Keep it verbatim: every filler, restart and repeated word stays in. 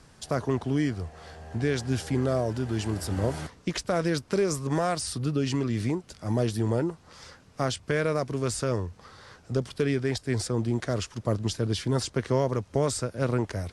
Está concluído desde final de dois mil e dezanove e que está desde treze de março de dois mil e vinte, há mais de um ano, à espera da aprovação da portaria da extensão de encargos por parte do Ministério das Finanças para que a obra possa arrancar.